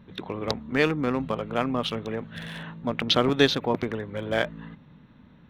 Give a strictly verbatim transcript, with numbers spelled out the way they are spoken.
வைத்துக் கொள்கிறோம். மேலும் மேலும் பல கிராண்ட் மாஸ்டர்களையும் மற்றும் சர்வதேச கோப்பைகளையும் வெல்ல